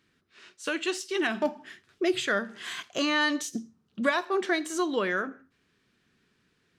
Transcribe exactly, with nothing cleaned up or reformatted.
So just, you know, make sure. And Rathbone trains as a lawyer.